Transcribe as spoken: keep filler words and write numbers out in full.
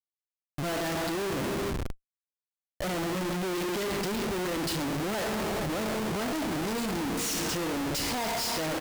But I do. And when we get deeper into what, what, what it means to attach that